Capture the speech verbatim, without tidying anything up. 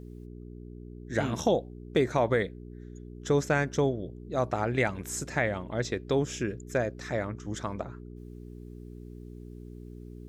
然后背靠背周三周五要打两次太阳，而且都是在太阳主场打。